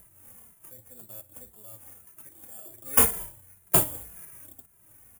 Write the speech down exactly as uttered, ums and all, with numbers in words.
Thinking about people I've picked out of the group.